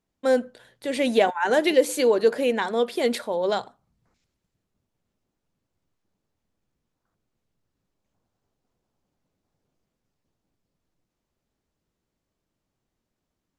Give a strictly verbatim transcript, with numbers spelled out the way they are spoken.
那么就是演完了这个戏，我就可以拿到片酬了。